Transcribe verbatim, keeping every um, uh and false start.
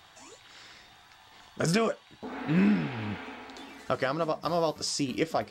Let's do it! Mm. Okay, I'm about, I'm about to see if I